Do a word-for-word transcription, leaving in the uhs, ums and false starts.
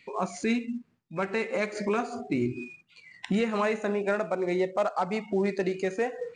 तो अस्सी बटे एक्स प्लस तीन, ये हमारी समीकरण बन गई है, पर अभी पूरी तरीके से